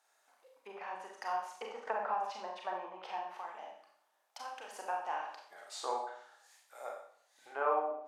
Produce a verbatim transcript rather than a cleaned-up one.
because it's cost, it's going to cost too much money and they can't afford it. Talk to us about that. Yeah, so uh, no